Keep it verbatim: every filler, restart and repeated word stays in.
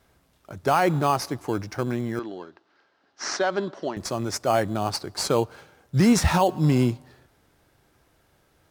A diagnostic for determining your Lord. Seven points on this diagnostic. So these help me